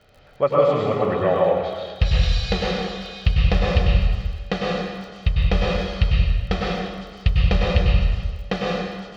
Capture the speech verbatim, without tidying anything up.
Let's listen to what the result is.